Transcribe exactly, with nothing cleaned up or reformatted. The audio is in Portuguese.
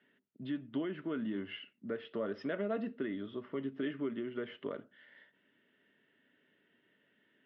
de dois goleiros da história. Assim, na verdade, três. Eu sou fã de três goleiros da história.